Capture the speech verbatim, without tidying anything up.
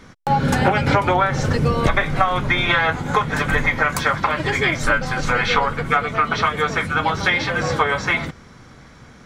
Wind from the west, a bit cloudy, uh, good visibility, temperature of twenty degrees Celsius, very short. Cabin crew showing your safety demonstration. This is for your safety.